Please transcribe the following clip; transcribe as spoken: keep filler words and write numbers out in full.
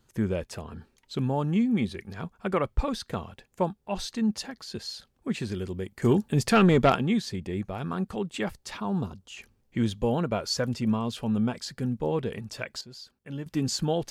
through their time. Some more new music now. I got a postcard from Austin, Texas, which is a little bit cool. And it's telling me about a new C D by a man called Jeff Talmadge. He was born about seventy miles from the Mexican border in Texas and lived in small